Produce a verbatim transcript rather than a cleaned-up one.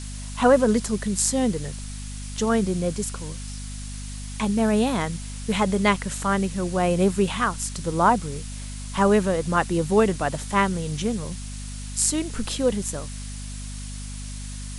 however little concerned in it, joined in their discourse. And Marianne, who had the knack of finding her way in every house to the library, however it might be avoided by the family in general, soon procured herself